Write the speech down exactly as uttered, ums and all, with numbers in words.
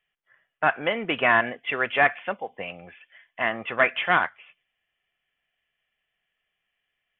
Uh, men began to reject simple things and to write tracts.